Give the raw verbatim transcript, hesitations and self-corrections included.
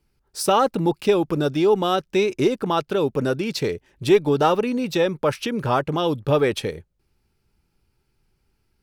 સાત મુખ્ય ઉપનદીઓમાં, તે એકમાત્ર ઉપનદી છે જે ગોદાવરીની જેમ પશ્ચિમ ઘાટમાં ઉદ્ભવે છે.